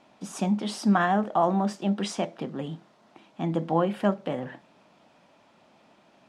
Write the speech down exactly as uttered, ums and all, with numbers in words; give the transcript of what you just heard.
The center smiled almost imperceptibly, and the boy felt better.